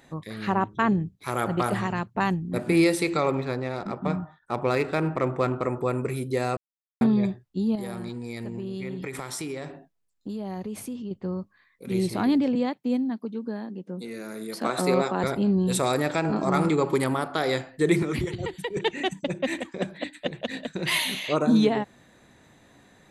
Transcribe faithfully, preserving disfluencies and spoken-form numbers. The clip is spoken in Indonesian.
Oh, Kayak gitu. harapan, lebih ke Harapan. harapan, Tapi mhm. ya sih kalau misalnya apa, Mhm. apalagi kan perempuan-perempuan berhijab kan ya, Mmm, iya, yang ingin lebih mungkin privasi ya. iya risih gitu. Di soalnya Risih. diliatin aku juga gitu. Iya, iya So eee, pastilah pas Kak. ini, Ya soalnya kan heeh. orang juga punya mata ya, jadi ngelihat. Orang Iya. juga